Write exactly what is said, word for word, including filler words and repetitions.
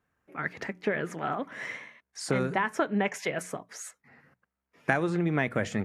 architecture as well. So and that's what Next.js solves. That was going to be my question.